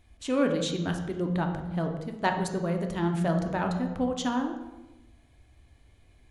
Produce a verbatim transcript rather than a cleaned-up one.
Surely she must be looked up and helped, if that was the way the town felt about her, poor child.